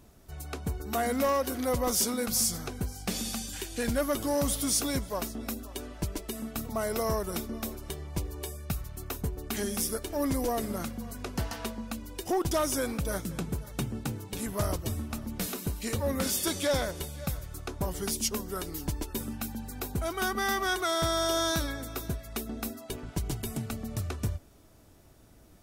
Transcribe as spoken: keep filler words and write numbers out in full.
My Lord never sleeps. He never goes to sleep. My Lord, He is the only one who doesn't give up. He always takes care of His children.